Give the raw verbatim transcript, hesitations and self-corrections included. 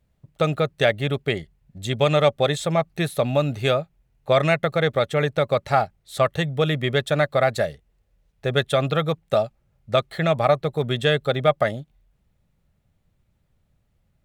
ଗୁପ୍ତଙ୍କ ତ୍ୟାଗୀ ରୂପେ ଜୀବନର ପରିସମାପ୍ତି ସମ୍ବନ୍ଧୀୟ କର୍ଣ୍ଣାଟକରେ ପ୍ରଚଳିତ କଥା ସଠିକ୍ ବୋଲି ବିବେଚନା କରାଯାଏ, ତେବେ ଚନ୍ଦ୍ରଗୁପ୍ତ ଦକ୍ଷିଣ ଭାରତକୁ ବିଜୟ କରିବା ପାଇଁ